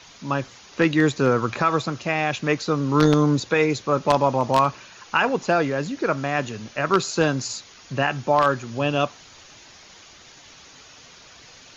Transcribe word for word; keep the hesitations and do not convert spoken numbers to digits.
my figures to recover some cash, make some room, space, but blah, blah, blah, blah. I will tell you, as you can imagine, ever since that barge went up